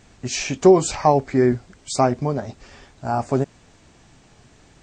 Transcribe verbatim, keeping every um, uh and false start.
It does help you save money. Uh, for the